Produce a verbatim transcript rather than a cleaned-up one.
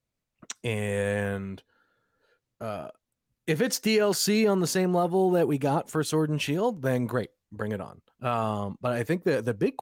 And uh, if it's D L C on the same level that we got for Sword and Shield, then great, bring it on. Um, but I think the, the big